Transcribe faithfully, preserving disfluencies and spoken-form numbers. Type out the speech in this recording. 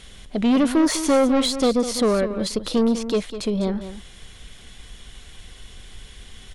A beautiful silver-studded sword was the king's gift to him.